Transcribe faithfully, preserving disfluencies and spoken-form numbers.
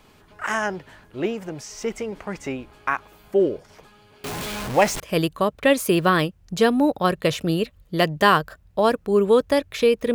and leave them sitting pretty at fourth. West helicopter सेवाएं जम्मू और कश्मीर, लद्दाख और पूर्वोत्तर क्षेत्र